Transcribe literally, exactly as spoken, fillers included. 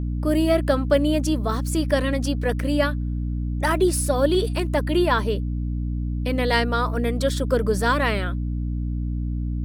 Courier कंपनीअ जी वापसी करण जी प्रक्रिया ॾाढी सवली ऐं तकिड़ी आहे। इन लाइ मां उन्हनि जो शुक्रगुज़ार आहियां।